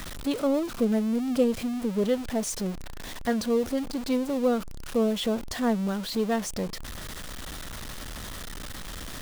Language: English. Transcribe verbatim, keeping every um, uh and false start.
The old woman then gave him the wooden pestle, and told him to do the work for a short time while she rested.